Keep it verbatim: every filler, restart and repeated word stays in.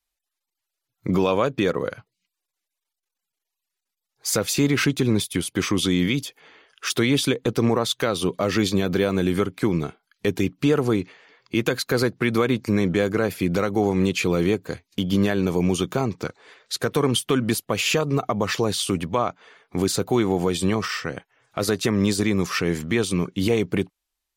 Глава первая. Со всей решительностью спешу заявить, что если этому рассказу о жизни Адриана Леверкюна, этой первой и, так сказать, предварительной биографии дорогого мне человека и гениального музыканта, с которым столь беспощадно обошлась судьба, высоко его вознесшая, а затем низвергнувшая в бездну, я и предположил,